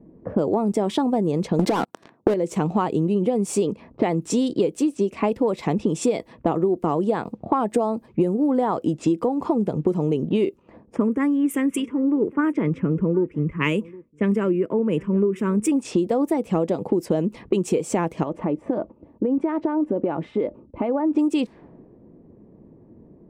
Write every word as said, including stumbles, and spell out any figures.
渴望较上半年成长。为了强化营运韧性，展机也积极开拓产品线，导入保养、化妆、原物料以及工控等不同领域，从单一 三 C 通路发展成通路平台。相较于欧美通路商近期都在调整库存，并且下调财测，林家章则表示，台湾经济